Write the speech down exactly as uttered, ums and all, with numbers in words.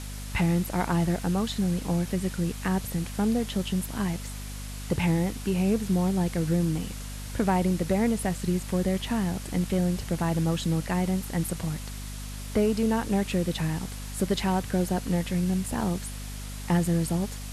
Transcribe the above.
Parents are either emotionally or physically absent from their children's lives. The parent behaves more like a roommate, providing the bare necessities for their child and failing to provide emotional guidance and support. They do not nurture the child, so the child grows up nurturing themselves. As a result,